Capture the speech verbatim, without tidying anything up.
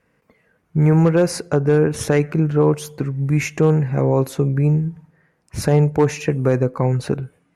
Numerous other cycle routes through Beeston have also been signposted by the council.